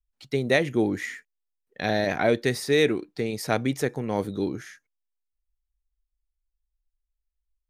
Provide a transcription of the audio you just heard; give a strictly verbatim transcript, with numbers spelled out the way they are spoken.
que tem dez gols. É, aí o terceiro tem Sabitzer com nove gols.